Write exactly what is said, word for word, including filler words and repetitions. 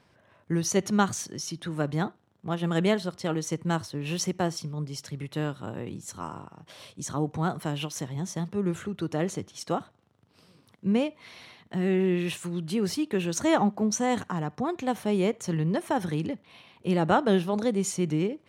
le sept mars, si tout va bien. Moi, j'aimerais bien le sortir le sept mars. Je ne sais pas si mon distributeur euh, il sera, il sera au point. Enfin, j'en sais rien. C'est un peu le flou total, cette histoire. Mais euh, je vous dis aussi que je serai en concert à la Pointe-Lafayette le neuf avril. Et là-bas, ben, je vendrai des C D